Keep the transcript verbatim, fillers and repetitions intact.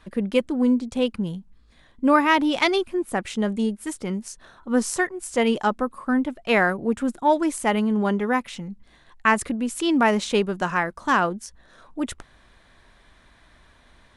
I could get the wind to take me, nor had he any conception of the existence of a certain steady upper current of air which was always setting in one direction, as could be seen by the shape of the higher clouds, which